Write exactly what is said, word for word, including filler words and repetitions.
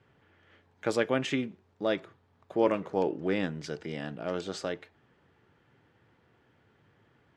Because, like, when she, like, quote-unquote wins at the end, I was just like,